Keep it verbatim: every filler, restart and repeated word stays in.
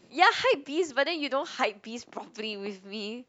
ya hypebeast but then you don't hypebeast properly with me